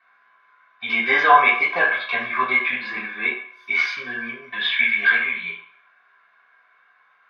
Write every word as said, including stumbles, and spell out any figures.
Il est désormais établi qu'un niveau d'études élevé est synonyme de suivi régulier.